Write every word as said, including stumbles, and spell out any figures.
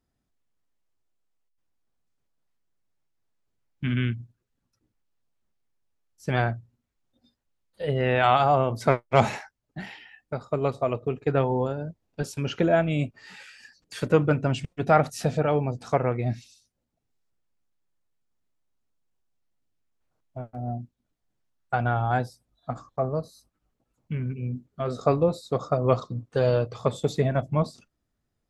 امم سمعت. إيه، اه بصراحة خلص على طول كده و... بس المشكلة يعني في طب انت مش بتعرف تسافر اول ما تتخرج يعني. آه، انا عايز اخلص. امم عايز اخلص وأخ- واخد آه، تخصصي هنا في مصر.